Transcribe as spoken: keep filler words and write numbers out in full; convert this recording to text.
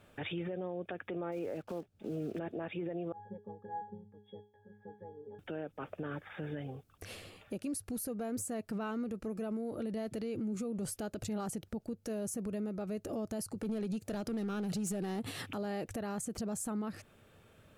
řízenou, tak ty mají jako nařízený vlastně konkrétní počet sezení. To je patnáct sezení. Jakým způsobem se k vám do programu lidé tedy můžou dostat a přihlásit, pokud se budeme bavit o té skupině lidí, která to nemá nařízené, ale která se třeba sama